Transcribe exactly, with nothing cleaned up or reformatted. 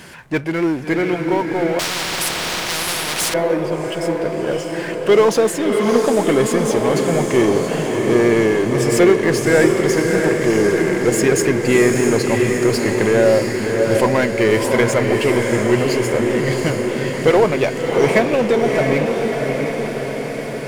Ya tienen, tienen un coco y son muchas tonterías. Pero, o sea, sí, al final es como que la esencia, ¿no? Es como que eh, necesario que esté ahí presente porque las ideas que él tiene y los conflictos que crea de forma en que estresa mucho a los pingüinos están bien. Pero bueno, ya, dejando un tema también